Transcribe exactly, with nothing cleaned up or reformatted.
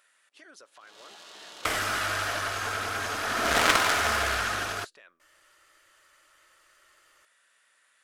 Here's a fine one. Stem.